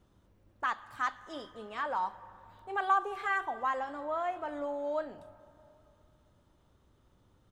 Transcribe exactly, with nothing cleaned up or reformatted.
ตัดคัดอีกอย่างเงี้ยเหรอนี่มันรอบที่ห้าของวันแล้วนะเว้ยบอลลูน